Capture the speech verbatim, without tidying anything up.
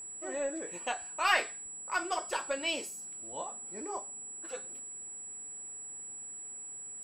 Oh, yeah, do it. Hey! I'm not Japanese! What? You're not?